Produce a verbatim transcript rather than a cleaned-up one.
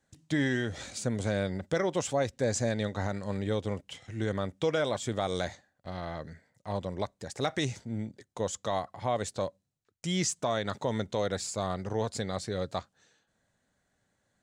liittyy semmoiseen peruutusvaihteeseen, jonka hän on joutunut lyömään todella syvälle ää, auton lattiasta läpi, koska Haavisto tiistaina kommentoidessaan Ruotsin asioita